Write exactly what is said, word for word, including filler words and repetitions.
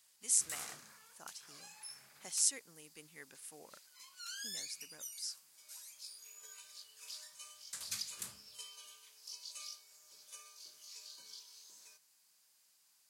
"This man," thought he, "has certainly been here before. He knows the ropes."